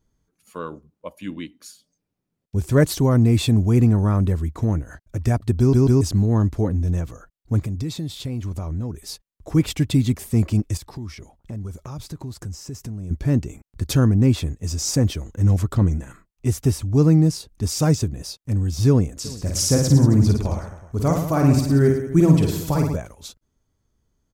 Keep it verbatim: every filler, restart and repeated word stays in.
for a few weeks. With threats to our nation waiting around every corner, adaptability is more important than ever. When conditions change without notice, quick strategic thinking is crucial. And with obstacles consistently impending, determination is essential in overcoming them. It's this willingness, decisiveness, and resilience that sets Marines apart. With our fighting spirit, we don't just fight battles.